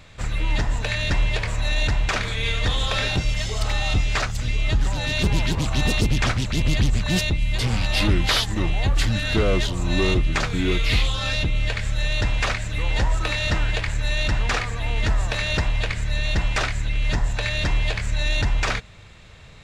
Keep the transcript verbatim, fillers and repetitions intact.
D J Slim twenty eleven, bitch.